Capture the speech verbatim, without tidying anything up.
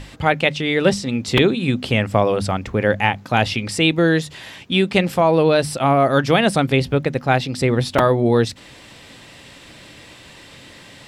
podcatcher you're listening to. You can follow us on Twitter at Clashing Sabers. You can follow us uh, or join us on Facebook at the Clashing Sabers Star Wars